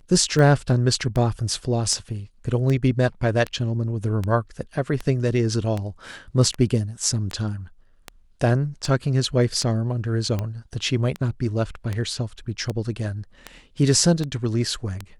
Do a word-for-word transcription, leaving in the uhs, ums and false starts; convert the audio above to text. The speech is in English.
This draft on Mister Boffin's philosophy could only be met by that gentleman with the remark that everything that is at all must begin at some time. Then, tucking his wife's arm under his own, that she might not be left by herself to be troubled again, he descended to release Wegg,